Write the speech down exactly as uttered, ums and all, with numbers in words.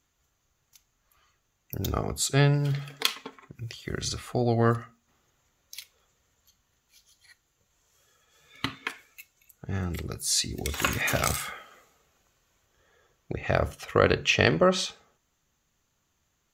And now it's in, and here's the follower. And let's see what we have. We have threaded chambers.